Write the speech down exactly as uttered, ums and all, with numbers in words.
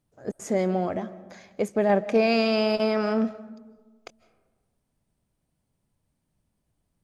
Se demora. Esperar que,